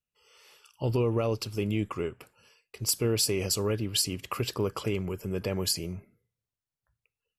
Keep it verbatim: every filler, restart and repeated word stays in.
Although a relatively new group, Conspiracy has already received critical acclaim within the demo scene.